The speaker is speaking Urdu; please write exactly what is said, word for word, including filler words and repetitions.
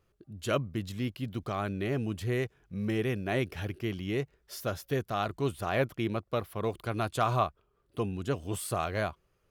جب بجلی کی دکان نے مجھے میرے نئے گھر کے لیے سستے تار کو زائد قیمت پر فروخت کرنا چاہا تو مجھے غصہ آ گیا۔